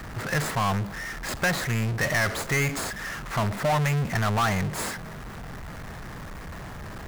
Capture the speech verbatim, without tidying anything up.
of Islam, especially the Arab states, from forming an alliance.